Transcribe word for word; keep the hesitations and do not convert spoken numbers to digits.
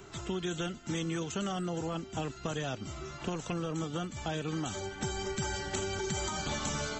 Studiyadan men Ýogşan Anurwan alyp barýaryn. Tolkunlarymyzdan aýrylma.